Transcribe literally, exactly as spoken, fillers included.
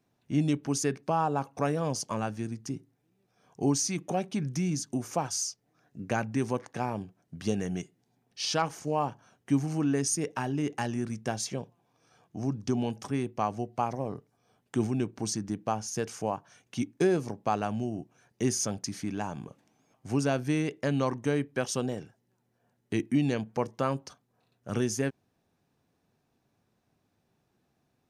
Ils ne possèdent pas la croyance en la vérité. Aussi, quoi qu'ils disent ou fassent, gardez votre calme, bien-aimés. Chaque fois que vous vous laissez aller à l'irritation, vous démontrez par vos paroles que vous ne possédez pas cette foi qui œuvre par l'amour et sanctifie l'âme. Vous avez un orgueil personnel et une importante réserve